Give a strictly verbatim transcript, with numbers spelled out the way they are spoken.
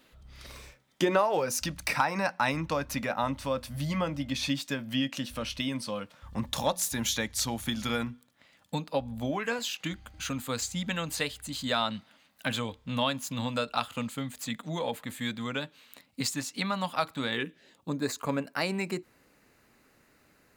Genau, es gibt keine eindeutige Antwort, wie man die Geschichte wirklich verstehen soll. Und trotzdem steckt so viel drin. Und obwohl das Stück schon vor siebenundsechzig Jahren, also neunzehnhundertachtundfünfzig, uraufgeführt wurde, ist es immer noch aktuell und es kommen einige